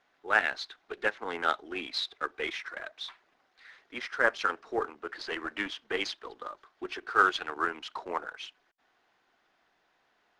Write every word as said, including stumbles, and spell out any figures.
Last, but definitely not least, are base traps. These traps are important because they reduce base buildup, which occurs in a room's corners.